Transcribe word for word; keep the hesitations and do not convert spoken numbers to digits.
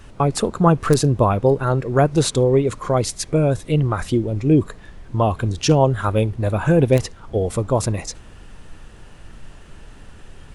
I took my prison Bible and read the story of Christ's birth in Matthew and Luke, Mark and John having never heard of it or forgotten it.